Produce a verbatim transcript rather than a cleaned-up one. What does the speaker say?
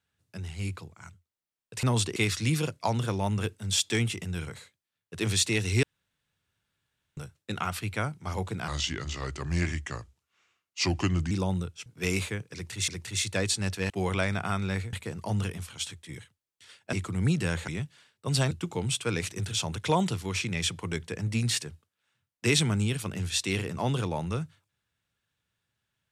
een hekel aan. Het Genootschap geeft liever andere landen een steuntje in de rug. Het investeert heel in Afrika, maar ook in Azië en Zuid-Amerika. Zo kunnen die landen wegen, elektriciteitsnetwerken, spoorlijnen aanleggen en andere infrastructuur. En de economie dergelijke, dan zijn in de toekomst wellicht interessante klanten voor Chinese producten en diensten. Deze manier van investeren in andere landen